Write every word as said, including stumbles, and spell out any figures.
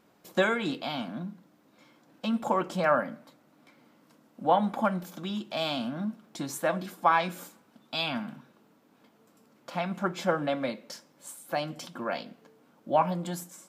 thirty amp, input current one point three amp to seventy-five amp, temperature limit centigrade one hundred